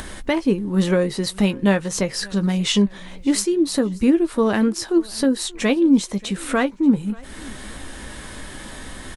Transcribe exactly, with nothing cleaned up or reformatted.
"Betty," was Rose's faint, nervous exclamation, "you seem so beautiful and so, so strange that you frighten me."